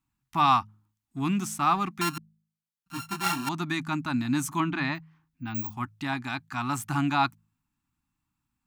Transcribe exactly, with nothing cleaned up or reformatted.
ಪಾ ಒಂದು ಸಾವಿರ ಪೇಜ್ ಪುಸ್ತಕ ಓದಬೇಕಂತ ನೆನೆಸ್ಕೊಂಡ್ರೆ ನಂಗೆ ಹೊಟ್ಯಾಗ ಕಲಸ್ದಂಗ ಆಗ್ತ.